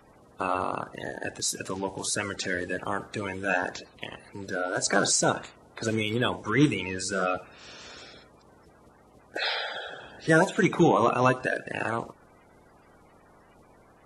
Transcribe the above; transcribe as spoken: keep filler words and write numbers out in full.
uh, at the at the local cemetery that aren't doing that, and uh, that's gotta suck. Because I mean, you know, breathing is. Uh, yeah, that's pretty cool. I, I like that. I don't.